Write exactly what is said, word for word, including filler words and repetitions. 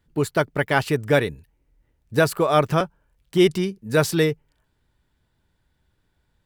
पुस्तक प्रकाशित गरिन्, जसको अर्थ 'केटी जसले